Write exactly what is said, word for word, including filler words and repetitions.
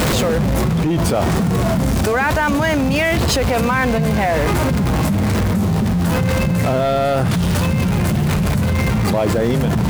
Sure. Pizza. Dhurata më e mirë që ke marrë ndonjëherë. Uh, Vajza ime.